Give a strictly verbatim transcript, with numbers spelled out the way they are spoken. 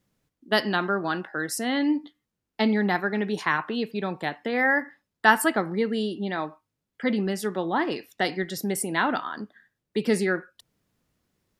that number one person and you're never going to be happy if you don't get there, that's like a really, you know, pretty miserable life that you're just missing out on because you're